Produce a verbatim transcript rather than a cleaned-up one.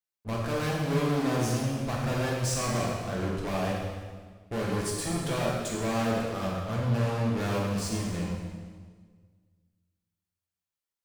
Makalem Guru Nazim Makalem Sama, I replied, for it is too dark to ride on unknown ground this evening.